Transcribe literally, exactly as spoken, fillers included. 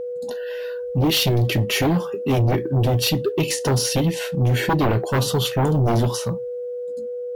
L'échinoculture est de type extensif du fait de la croissance lente des oursins.